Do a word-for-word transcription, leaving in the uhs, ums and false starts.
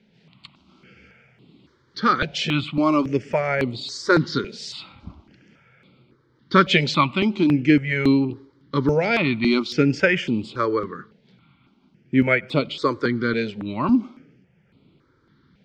Touch is one of the five senses. Touching something can give you a variety of sensations, however. You might touch something that is warm.